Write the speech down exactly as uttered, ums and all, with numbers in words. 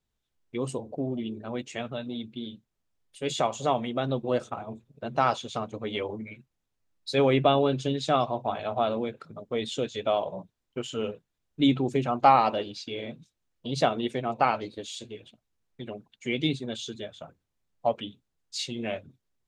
有所顾虑，你才会权衡利弊。所以小事上我们一般都不会含糊，但大事上就会犹豫。所以我一般问真相和谎言的话，都会可能会涉及到就是力度非常大的一些影响力非常大的一些事件上，那种决定性的事件上，好比亲人